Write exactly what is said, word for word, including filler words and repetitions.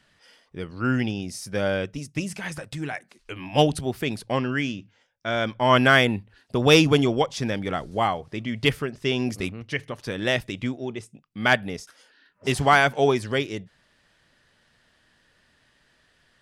the Rooneys, the these these guys that do like multiple things. Henry, um, R nine. The way when you're watching them, you're like, wow, they do different things. They mm-hmm. drift off to the left. They do all this madness. It's why I've always rated